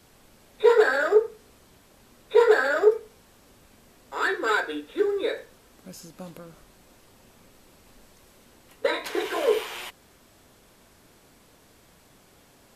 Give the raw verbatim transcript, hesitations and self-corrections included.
Hello. Hello. I'm Robbie Junior Missus Bumper. That tickles.